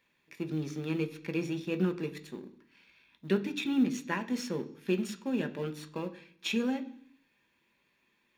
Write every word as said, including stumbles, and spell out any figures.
změny v krizích jednotlivců. Dotyčnými státy jsou Finsko, Japonsko, Chile,